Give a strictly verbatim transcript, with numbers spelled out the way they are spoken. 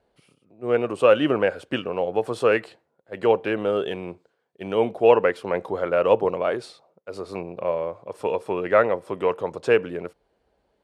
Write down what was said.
nu ender du så alligevel med at have spildt nogle år. Hvorfor så ikke have gjort det med en, en ung quarterback, som man kunne have lært op undervejs? Altså sådan at, at, få, at få i gang og få gjort komfortabel i N F L.